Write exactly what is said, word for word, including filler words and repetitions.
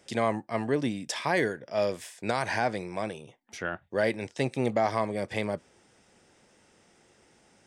you know, I'm I'm really tired of not having money. Sure. Right? And thinking about how I'm going to pay my